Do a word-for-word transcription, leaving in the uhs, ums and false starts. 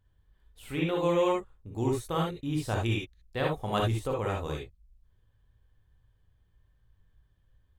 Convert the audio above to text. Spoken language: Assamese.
শ্ৰীনগৰৰ গোৰ্স্তান-ই-শ্বাহীত তেওঁক সমাধিস্থ কৰা হয়।